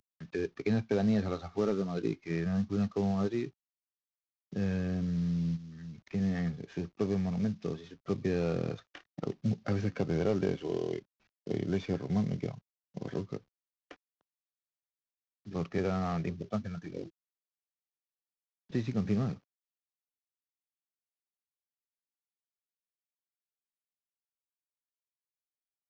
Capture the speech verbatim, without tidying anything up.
entre pequeñas pedanías a las afueras de Madrid, que no incluyen como Madrid, eh, tienen sus propios monumentos y sus propias, a veces catedrales o, o iglesias románicas o barrocas, porque eran de importancia nacional. Sí, sí, continúa.